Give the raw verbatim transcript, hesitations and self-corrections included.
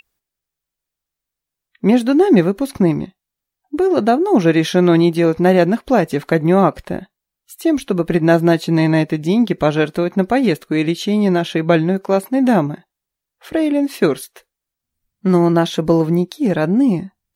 Между нами, выпускными, было давно уже решено не делать нарядных платьев ко дню акта, с тем, чтобы предназначенные на это деньги пожертвовать на поездку и лечение нашей больной классной дамы, фрейлин Фёрст. Но наши баловники, родные,